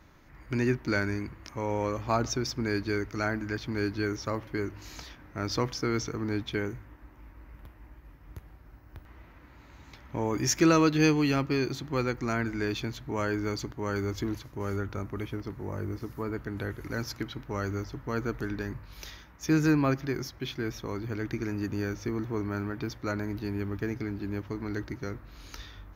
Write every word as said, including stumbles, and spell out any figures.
manager planning or hard service manager, client relation manager, software uh, soft service manager. और इसके अलावा जो है वो यहाँ पे supervisor, client relation supervisor, supervisor civil supervisor, transportation supervisor, supervisor contract, landscape supervisor, supervisor building, sales and marketing specialist और जो electrical engineer, civil foreman, maintenance planning engineer, mechanical engineer, foreman electrical,